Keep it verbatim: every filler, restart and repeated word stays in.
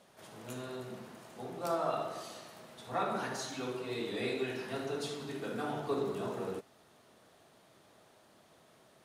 저는 뭔가 저랑 같이 이렇게 여행을 다녔던 친구들이 몇 명 없거든요.